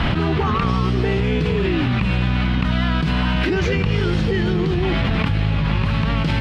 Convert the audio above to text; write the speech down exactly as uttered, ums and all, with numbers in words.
want me, 'cause he used to.